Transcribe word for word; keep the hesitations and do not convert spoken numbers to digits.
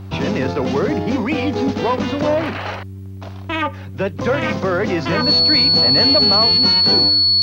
Is a word he reads and throws away. The dirty bird is in the street and in the mountains too.